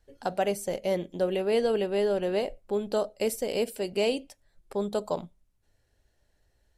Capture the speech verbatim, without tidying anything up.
aparece en doble u doble u doble u punto ese efe gate punto com.